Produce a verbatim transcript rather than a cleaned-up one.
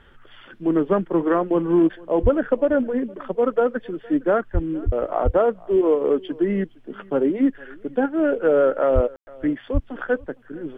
منظم پروګرام ولرو. او بل خبره مې خبره دا ده چې سیګار کوم عادت چې دی خبري دغه پیسو څخه تقریبا